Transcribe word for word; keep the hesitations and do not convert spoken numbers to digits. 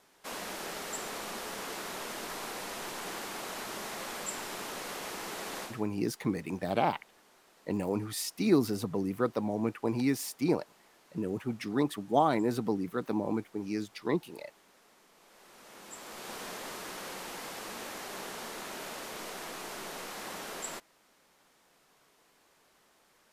When he is committing that act. And no one who steals is a believer at the moment when he is stealing. And no one who drinks wine is a believer at the moment when he is drinking it.